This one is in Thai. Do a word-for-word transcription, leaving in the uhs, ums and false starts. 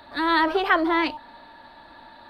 อ่าพี่ทำให้